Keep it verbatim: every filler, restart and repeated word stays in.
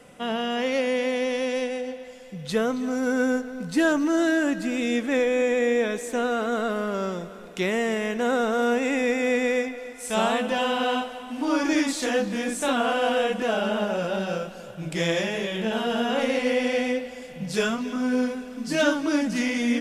जम जम जीवे असा कहना है साडा मुर्शद साडा गहना है जम जम जी